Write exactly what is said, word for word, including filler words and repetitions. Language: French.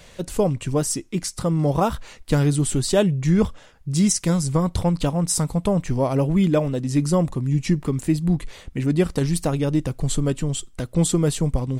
plateforme, tu vois, c'est extrêmement rare qu'un réseau social dure dix, quinze, vingt, trente, quarante, cinquante ans, tu vois. Alors oui, là on a des exemples comme YouTube, comme Facebook, mais je veux dire, t'as juste à regarder ta consommation, ta consommation pardon,